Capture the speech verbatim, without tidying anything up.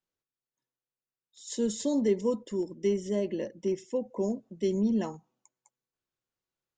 Ce sont des vautours, des aigles, des faucons, des milans.